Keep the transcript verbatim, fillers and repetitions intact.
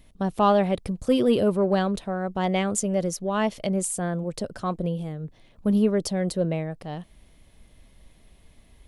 My father had completely overwhelmed her by announcing that his wife and his son were to accompany him when he returned to America.